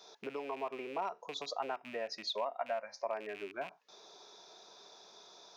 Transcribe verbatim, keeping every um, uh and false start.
Gedung nomor lima khusus anak beasiswa, ada restorannya juga.